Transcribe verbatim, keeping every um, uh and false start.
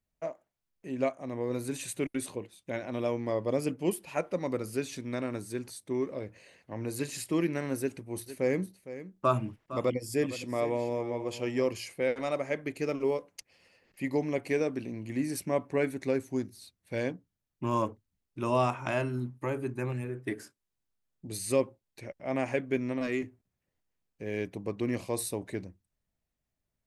لا لا، انا ما بنزلش ستوريز خالص. يعني انا لو ما بنزل بوست حتى ما بنزلش ان انا نزلت ستوري، يعني ما بنزلش ستوري ان انا نزلت بوست، فاهم؟ فاهمك. ما بنزلش، ما, ما, ما بشيرش، فاهم؟ انا بحب كده اللي هو في جملة كده بالانجليزي اسمها private life wins، فاهم؟ اه، اللي هو حياة البرايفت دايما هي اللي بتكسب. بالظبط. انا احب ان انا ايه، إيه تبقى الدنيا خاصة وكده.